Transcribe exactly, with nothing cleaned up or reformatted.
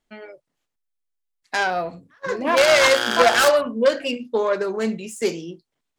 Oh, no. Yes, but I was looking for the Windy City.